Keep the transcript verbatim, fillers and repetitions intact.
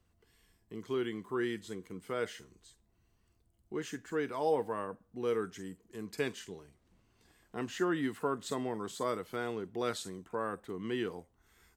including creeds and confessions. We should treat all of our liturgy intentionally. I'm sure you've heard someone recite a family blessing prior to a meal